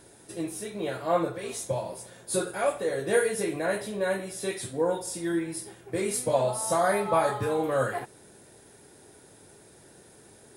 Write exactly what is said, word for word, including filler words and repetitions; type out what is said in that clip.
insignia on the baseballs. So out there, there is a nineteen ninety-six World Series baseball signed by Bill Murray.